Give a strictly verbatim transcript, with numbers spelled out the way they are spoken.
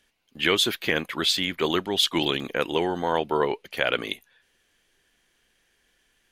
Joseph Kent received a liberal schooling at Lower Marlborough Academy.